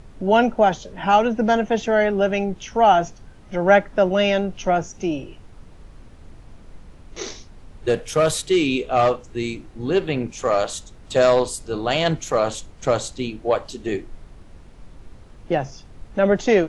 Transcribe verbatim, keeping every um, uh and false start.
One question. How does the beneficiary living trust direct the land trustee? The trustee of the living trust tells the land trust trustee what to do. Yes. Number two,